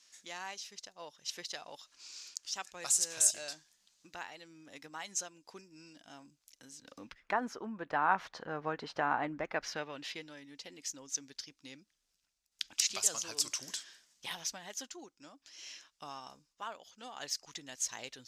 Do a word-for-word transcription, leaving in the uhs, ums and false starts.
Ja, ich fürchte auch. Ich fürchte auch. Ich habe heute äh, bei einem äh, gemeinsamen Kunden, ähm, also ganz unbedarft, äh, wollte ich da einen Backup-Server und vier neue Nutanix-Nodes in Betrieb nehmen. Was man so, halt so tut. Ja, was man halt so tut, ne? Äh, war auch, ne, alles gut in der Zeit und